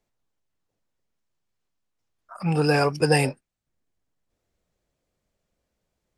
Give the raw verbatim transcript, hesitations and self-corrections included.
الحمد لله يا رب دايما.